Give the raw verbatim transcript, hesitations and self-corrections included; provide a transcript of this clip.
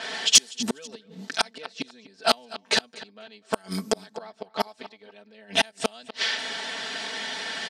just really, I guess, using his own company money from Black Rifle Coffee to go down there and have fun.